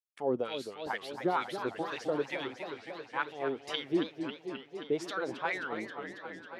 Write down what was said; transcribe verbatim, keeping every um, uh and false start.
for those types of jobs. Before they started doing Apple T V, they started hiring